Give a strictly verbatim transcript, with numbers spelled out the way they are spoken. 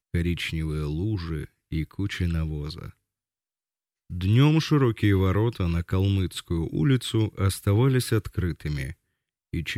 коричневые лужи и кучи навоза. Днем широкие ворота на Калмыцкую улицу оставались открытыми, и